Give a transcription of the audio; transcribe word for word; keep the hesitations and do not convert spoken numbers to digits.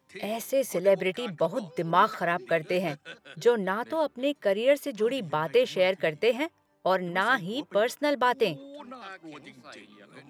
ऐसे सेलिब्रिटी बहुत दिमाग खराब करते हैं जो ना तो अपने करियर से जुड़ी बातें शेयर करते हैं और ना ही पर्सनल बातें।